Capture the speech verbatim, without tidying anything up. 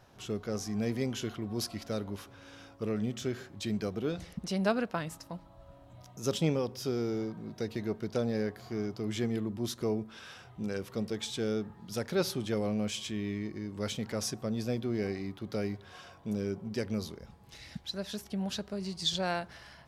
Przy okazji największych lubuskich targów rolniczych. Dzień dobry. Dzień dobry Państwu. Zacznijmy od y, takiego pytania, jak y, tą ziemię lubuską y, w kontekście zakresu działalności y, właśnie kasy pani znajduje i tutaj y, diagnozuje. Przede wszystkim muszę powiedzieć, że